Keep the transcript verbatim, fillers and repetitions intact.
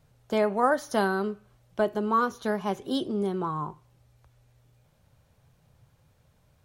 There were some, but the monster has eaten them all.